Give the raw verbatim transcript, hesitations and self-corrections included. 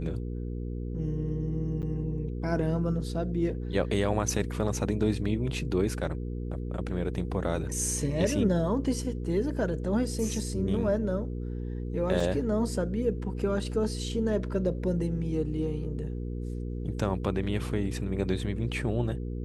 Hum, caramba, não sabia. E é, e é uma série que foi lançada em dois mil e vinte e dois, cara. A, a primeira temporada. E Sério? assim, Não, tem certeza, cara? Tão recente assim? Não sim, é, não. Eu acho que é. não, sabia? Porque eu acho que eu assisti na época da pandemia ali ainda. Então, a pandemia foi, se não me engano, dois mil e vinte e um, né?